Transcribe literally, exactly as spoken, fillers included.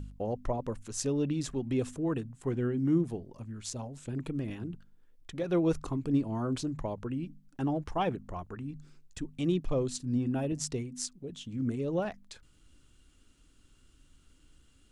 All proper facilities will be afforded for the removal of yourself and command, together with company arms and property, and all private property, to any post in the United States which you may elect.